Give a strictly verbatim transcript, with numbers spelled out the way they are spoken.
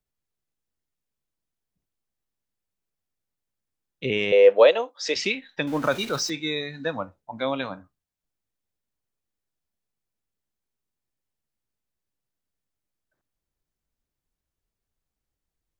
Eh, bueno, sí, sí, tengo un ratito, así que démosle, pongámosle bueno.